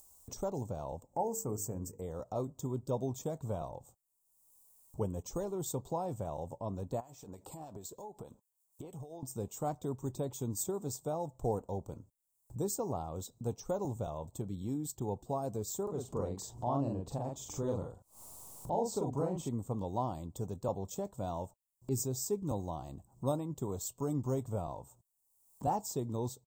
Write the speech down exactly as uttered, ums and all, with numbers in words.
The treadle valve also sends air out to a double check valve. When the trailer supply valve on the dash in the cab is open, it holds the tractor protection service valve port open. This allows the treadle valve to be used to apply the service brakes on an attached trailer. Also branching from the line to the double check valve is a signal line running to a spring brake valve. That signals